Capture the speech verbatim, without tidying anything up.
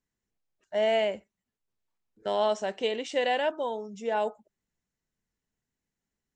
É, nossa, aquele cheiro era bom de álcool.